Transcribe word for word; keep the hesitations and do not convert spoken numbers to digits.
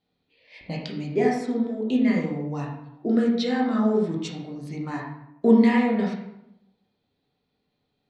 na kimejaa sumu inayoua. Umejaa maovu chungu nzima. Unayo na